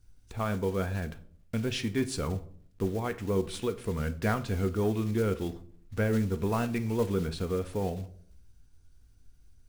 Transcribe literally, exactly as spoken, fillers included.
tie above her head, and as she did so, the white robe slipped from her down to her golden girdle, bearing the blinding loveliness of her form.